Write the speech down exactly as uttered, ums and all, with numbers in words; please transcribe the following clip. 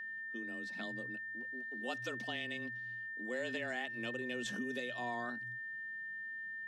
Who knows hell the, what they're planning, where they're at, and nobody knows who they are.